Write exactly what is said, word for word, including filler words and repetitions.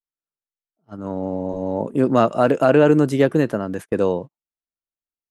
あの、よまあ、あるあるあるの自虐ネタなんですけど